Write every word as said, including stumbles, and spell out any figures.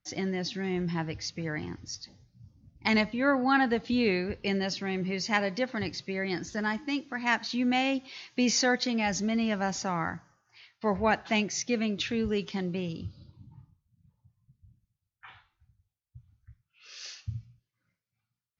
in this room have experienced. And if you're one of the few in this room who's had a different experience, then I think perhaps you may be searching, as many of us are, for what Thanksgiving truly can be.